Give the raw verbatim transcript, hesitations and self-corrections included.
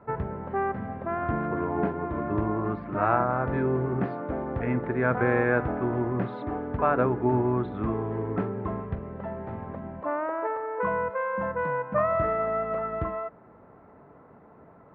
Flor dos lábios entreabertos para o gozo.